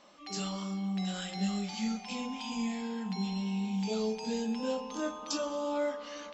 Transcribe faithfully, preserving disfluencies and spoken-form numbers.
Dong, I know you can hear me. Open up the door.